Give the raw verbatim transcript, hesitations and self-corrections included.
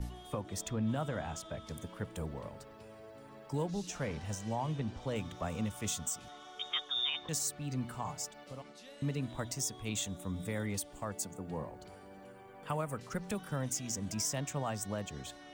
focus to another aspect of the crypto world. Global trade has long been plagued by inefficiency, not just speed and cost, but also limiting participation from various parts of the world. However, cryptocurrencies and decentralized ledgers